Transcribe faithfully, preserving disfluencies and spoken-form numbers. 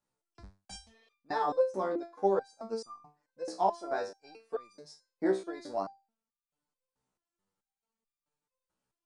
Now let's learn the chorus of the song. This also has eight phrases. Here's phrase one.